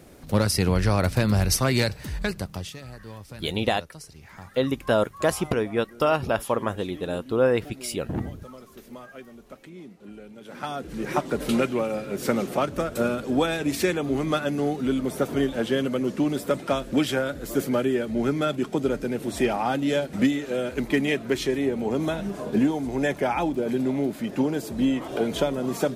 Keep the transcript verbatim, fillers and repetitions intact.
مراسل وجوهر في مهر صاير التقى شاهد وفان. Y en Irak, el dictador casi prohibió todas las formas de literatura de ficción. النجاحات اللي حققت في الندوة السنة الفارطة ورسالة مهمة أنه للمستثمرين الأجانب أنه تونس تبقى وجهة استثمارية مهمة بقدرة تنافسية عالية بإمكانيات بشرية مهمة. اليوم هناك عودة للنمو في تونس بإن شاء الله نسب